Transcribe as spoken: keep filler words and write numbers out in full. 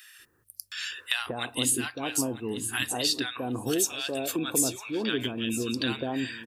Ja, ja, und ich sag, und ich sag mal so, als ich dann hoch zur Information gegangen bin und dann